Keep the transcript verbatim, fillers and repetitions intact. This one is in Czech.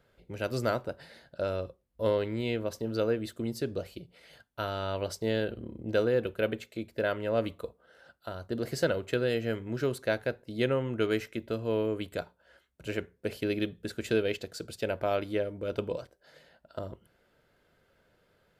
možná to znáte. Uh, oni vlastně vzali výzkumníci blechy a vlastně dali je do krabičky, která měla víko. A ty blechy se naučily, že můžou skákat jenom do výšky toho víka. Protože ve chvíli, kdy by skočili vejš, tak se prostě napálí a bude to bolet. A